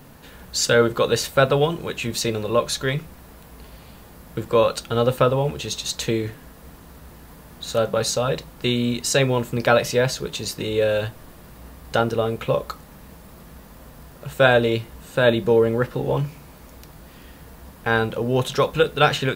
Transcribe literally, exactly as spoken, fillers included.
So we've got this feather one, which you've seen on the lock screen. We've got another feather one, which is just two side by side. The same one from the Galaxy S, which is the uh, dandelion clock. A fairly, fairly boring ripple one. And a water droplet that actually